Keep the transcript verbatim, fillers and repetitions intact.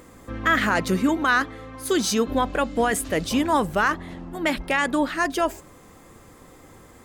A Rádio Rio Mar surgiu com a proposta de inovar no mercado radiofônico.